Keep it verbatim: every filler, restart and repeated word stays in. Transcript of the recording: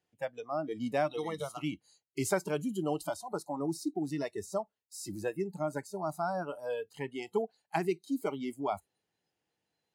véritablement le leader de Loin l'industrie. Devant. Et ça se traduit d'une autre façon parce qu'on a aussi posé la question, si vous aviez une transaction à faire euh, très bientôt, avec qui feriez-vous affaire?